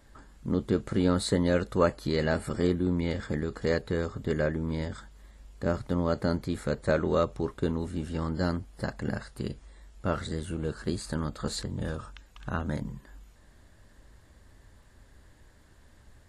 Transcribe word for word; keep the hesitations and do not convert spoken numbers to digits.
Nous te prions, Seigneur, toi qui es la vraie lumière et le créateur de la lumière. Garde-nous attentifs à ta loi pour que nous vivions dans ta clarté. Par Jésus le Christ, notre Seigneur. Amen.